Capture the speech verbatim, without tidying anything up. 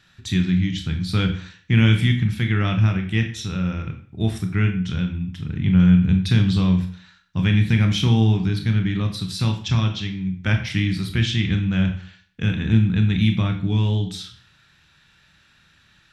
is a huge thing. So, you know, if you can figure out how to get uh, off the grid and, uh, you know, in, in terms of, of anything, I'm sure there's going to be lots of self-charging batteries, especially in the, in, in the e-bike world.